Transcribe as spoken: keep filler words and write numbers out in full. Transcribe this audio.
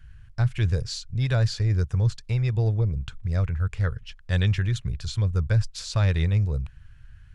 After this, need I say that the most amiable of women took me out in her carriage, and introduced me to some of the best society in England.